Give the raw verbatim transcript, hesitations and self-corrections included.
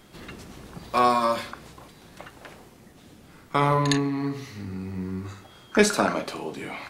Uh... Um... Hmm, this time I told you.